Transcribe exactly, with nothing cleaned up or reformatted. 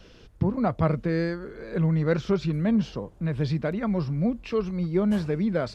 Por una parte, el universo es inmenso. Necesitaríamos muchos millones de vidas